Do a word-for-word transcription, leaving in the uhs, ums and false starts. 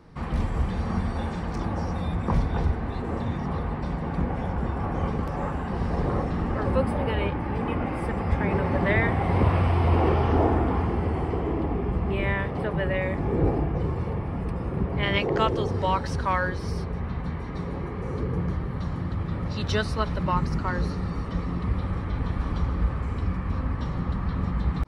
Folks, we got a Union Pacific train over there. Yeah, it's over there. And it got those box cars. He just left the box cars.